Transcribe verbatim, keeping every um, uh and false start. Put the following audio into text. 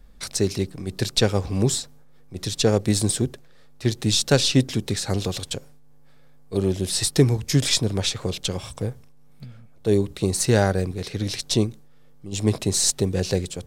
зээлийг мэдэрч байгаа хүмүүс, мэдэрч байгаа бизнесүүд тэр дижитал шийдлүүдийг санал болгож байгаа. Өөрөөр хэлбэл систем хөгжүүлэгч нар маш их болж байгаа байхгүй юу? Одоо юу гэдгийг си ар эм гэж хэрэглэгчийн менежментийн систем байлаа гэж